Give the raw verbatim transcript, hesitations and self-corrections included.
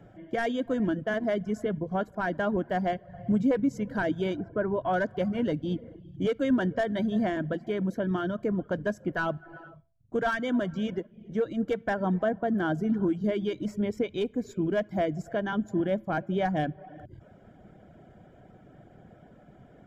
क्या ये कोई मंत्र है जिससे बहुत फ़ायदा होता है? मुझे भी सिखाइए। इस पर वो औरत कहने लगी, ये कोई मंत्र नहीं है बल्कि मुसलमानों के मुक़द्दस किताब कुरान मजीद जो इनके पैगंबर पर नाजिल हुई है, ये इसमें से एक सूरत है जिसका नाम सूरह फातिहा है।